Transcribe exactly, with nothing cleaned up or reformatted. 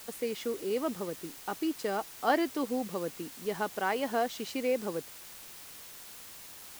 मासेषु एव भवति, अपि च अऋतुः भवति, यः प्रायः शिशिरे भवति।